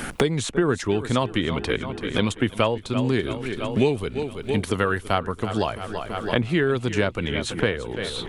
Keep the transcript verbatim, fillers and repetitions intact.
Things spiritual cannot be imitated. They must be felt and lived, woven into the very fabric of life. And here the Japanese fails.